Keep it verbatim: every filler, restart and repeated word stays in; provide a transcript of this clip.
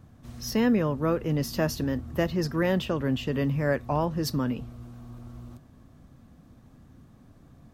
Samuel wrote in his testament that his grandchildren should inherit all his money.